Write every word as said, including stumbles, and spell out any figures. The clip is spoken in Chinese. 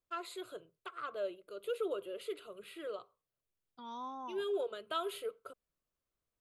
它是很大的一个，就是我觉得是城市了，因哦，为我们当时可